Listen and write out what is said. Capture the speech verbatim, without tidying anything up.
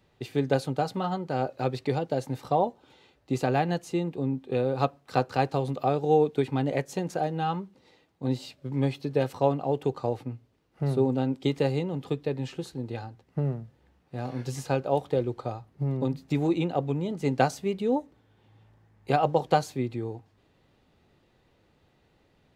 ich will das und das machen, da habe ich gehört, da ist eine Frau, die ist alleinerziehend und äh, habe gerade dreitausend Euro durch meine AdSense-Einnahmen und ich möchte der Frau ein Auto kaufen. Hm. So, und dann geht er hin und drückt er den Schlüssel in die Hand. Hm. Ja, und das ist halt auch der Luca. Hm. Und die, wo ihn abonnieren, sehen das Video, ja, aber auch das Video.